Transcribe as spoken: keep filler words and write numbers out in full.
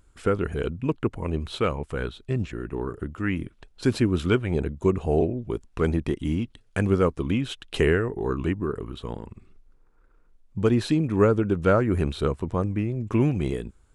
Featherhead looked upon himself as injured or aggrieved, since he was living in a good hole with plenty to eat, and without the least care or labor of his own. But he seemed rather to value himself upon being gloomy and